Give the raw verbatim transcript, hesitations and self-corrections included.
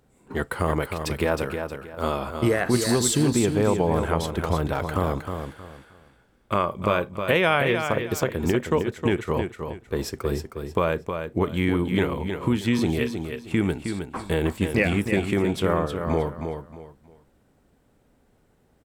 your comic, your comic together, together. Uh, yes. which yes. will which soon will be soon available, be available on house of decline dot com. Uh, but, uh, but A I, A I is like it's like a neutral, like a neutral, it's neutral, neutral basically. basically. But, but what you, you know, you know who's, who's using, using it? it? Humans. Humans. And if you, yeah. you think yeah. humans, humans are, are more, more, more.